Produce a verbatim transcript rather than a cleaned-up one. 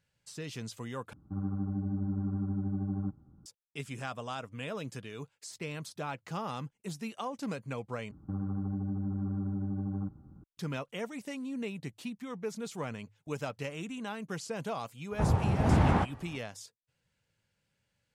decisions for your If you have a lot of mailing to do, Stamps dot com is the ultimate no-brainer. To mail everything you need to keep your business running with up to eighty-nine percent off U S P S and U P S.